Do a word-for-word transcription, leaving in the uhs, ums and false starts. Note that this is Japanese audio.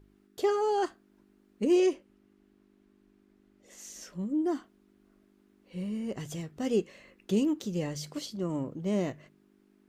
キャー、えー、そんな。へえ、あ、じゃあやっぱり元気で足腰のね、